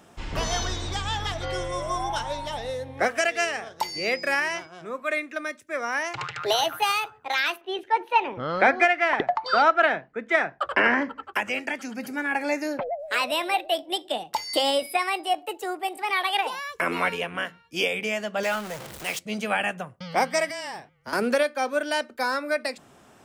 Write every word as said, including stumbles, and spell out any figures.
ఏట్రా నువ్వు కూడా ఇంట్లో మర్చిపోయావా? లేదు సార్, రాసి తీసుకొచ్చాను. కక్కరక సూపర్, కూర్చో. అదేంట్రా చూపించమని అడగలేదు? అదే మరి టెక్నిక్, చేసామని చెప్తే చూపించమని అడగరే. అమ్మడి అమ్మ, ఈ ఐడియా ఏదో భలే ఉంది, నెక్స్ట్ నుంచి వాడేద్దాం. కక్కరక అందరూ కబుర్లాపి కామ్గా టెక్స్ట్